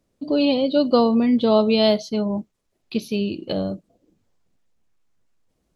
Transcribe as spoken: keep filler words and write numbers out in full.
कोई है जो गवर्नमेंट जॉब या ऐसे हो, किसी अ,